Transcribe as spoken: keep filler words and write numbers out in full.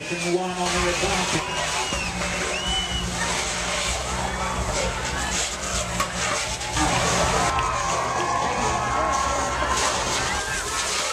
One on the advantage.